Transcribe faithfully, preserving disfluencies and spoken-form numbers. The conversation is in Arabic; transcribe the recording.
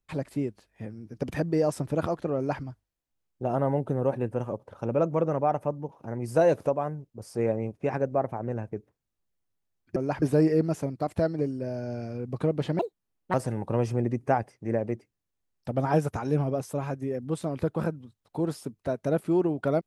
احلى كتير. يعني انت بتحب ايه اصلا، فراخ اكتر ولا لحمه؟ لا انا ممكن اروح للفراخ اكتر. خلي بالك برضه انا بعرف اطبخ، انا مش زيك طبعا، بس يعني في حاجات بعرف اعملها كده. اللحم زي ايه مثلا؟ بتعرف تعمل ال- المكرونه بشاميل؟ مثلا المكرونه بشاميل دي بتاعتي، دي لعبتي. طب انا عايز اتعلمها بقى الصراحه دي. بص انا قلت لك واخد كورس بتاع تلات آلاف يورو وكلام